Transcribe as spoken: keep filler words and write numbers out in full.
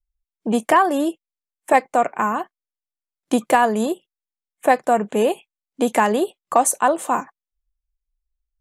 dikali vektor A dikali vektor B dikali cos alfa.